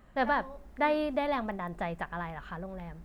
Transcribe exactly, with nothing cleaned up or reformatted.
แต่แบบได้ได้แรงบันดาลใจจากอะไรล่ะคะโรงแรม